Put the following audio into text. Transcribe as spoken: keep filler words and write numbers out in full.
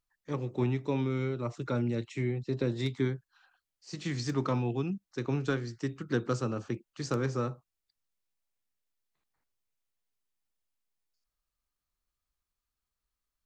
est reconnu comme euh, l'Afrique en miniature. C'est-à-dire que si tu visites le Cameroun, c'est comme si tu as visité toutes les places en Afrique. Tu savais ça?